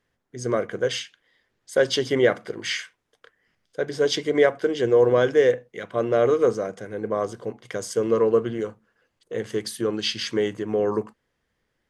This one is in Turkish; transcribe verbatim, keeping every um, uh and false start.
Bizim arkadaş saç çekimi yaptırmış. Tabii saç çekimi yaptırınca normalde yapanlarda da zaten hani bazı komplikasyonlar olabiliyor. Enfeksiyonlu şişmeydi, morluk